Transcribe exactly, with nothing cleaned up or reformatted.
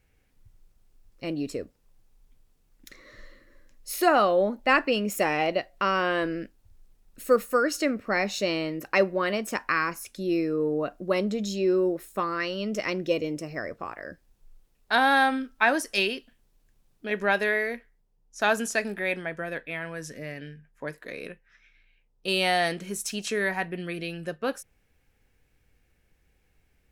and YouTube. So that being said, um, for first impressions, I wanted to ask you, when did you find and get into Harry Potter? Um, I was eight. My brother, so I was in second grade and my brother Aaron was in fourth grade. And his teacher had been reading the books.